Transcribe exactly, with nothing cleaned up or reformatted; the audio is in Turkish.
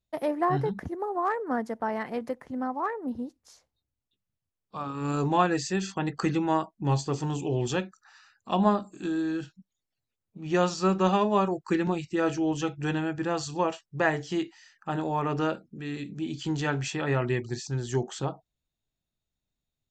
E, Hı Evlerde hı. klima var mı acaba? Yani evde klima var mı hiç? Eee, maalesef hani klima masrafınız olacak. Ama eee, yazda daha var, o klima ihtiyacı olacak döneme biraz var. Belki hani o arada bir, bir ikinci el bir şey ayarlayabilirsiniz yoksa.